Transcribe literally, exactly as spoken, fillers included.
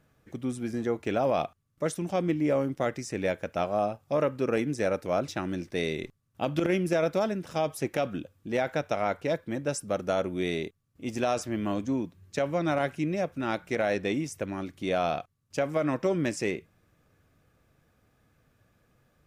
कुदूस बिजनजो के अलावा पश्तूनख्वा मिली अवामी पार्टी से लियाकत आगा और अब्दुर्रहीम ज़ियारतवाल शामिल थे। अब्दुर्रहीम ज़ियारतवाल इंतखाब से कबल लियाकत आगा के हक में दस्तबरदार हुए। इजलास में मौजूद चौवन अराकीन ने अपना हक की रायदही इस्तेमाल किया। चौवन वोटों में से